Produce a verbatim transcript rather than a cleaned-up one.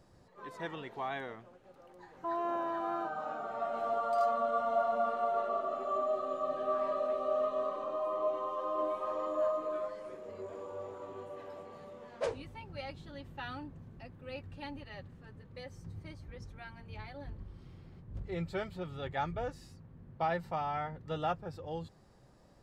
It's Heavenly Choir. Do you think we actually found a great candidate for the best fish restaurant on the island? In terms of the gambas, by far the Lapas also.